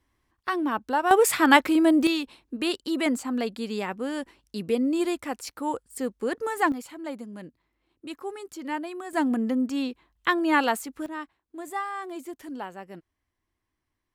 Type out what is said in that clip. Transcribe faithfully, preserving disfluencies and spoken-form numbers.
आं माब्लाबाबो सानाखैमोन दि बे इभेन्ट सामलायगिरियाबो इभेन्टनि रैखाथिखौ जोबोद मोजाङै सामलायदोंमोन। बेखौ मिन्थिनानै मोजां मोनदों दि आंनि आलासिफोरा मोजाङै जोथोन लाजागोन।